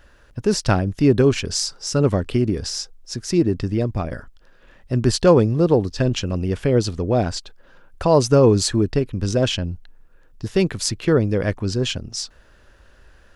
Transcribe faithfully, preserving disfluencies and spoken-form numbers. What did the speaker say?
At this time Theodosius, son of Arcadius, succeeded to the empire, and bestowing little attention on the affairs of the West, caused those who had taken possession to think of securing their acquisitions.